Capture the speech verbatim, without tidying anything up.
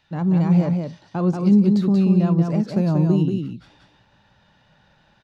I mean, I, I had, I was, I was in between, between I was, I was actually, actually on leave. leave.